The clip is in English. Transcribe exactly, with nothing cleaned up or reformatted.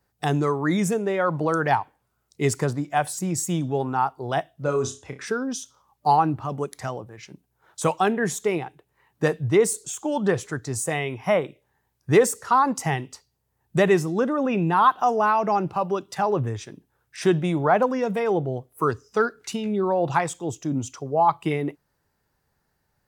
And the reason they are blurred out is because the F C C will not let those pictures on public television. So understand that this school district is saying, hey, this content that is literally not allowed on public television should be readily available for thirteen-year-old high school students to walk in